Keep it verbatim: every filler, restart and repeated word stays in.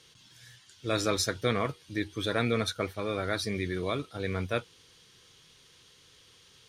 Les del sector nord disposaran d'un escalfador de gas individual alimentat